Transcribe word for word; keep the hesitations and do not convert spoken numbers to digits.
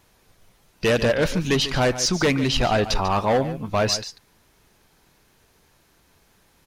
Der der Öffentlichkeit zugängliche Altarraum weist